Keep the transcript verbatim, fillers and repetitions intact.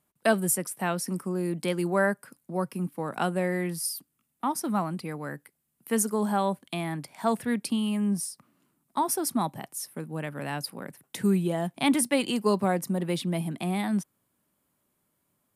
of the sixth house include daily work, working for others, also volunteer work, physical health and health routines, also small pets, for whatever that's worth to ya. Anticipate equal parts motivation, mayhem, and